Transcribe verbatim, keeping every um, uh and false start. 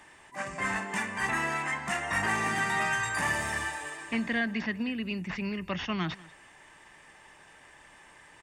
Entre disset mil i vint-i-cinc mil persones.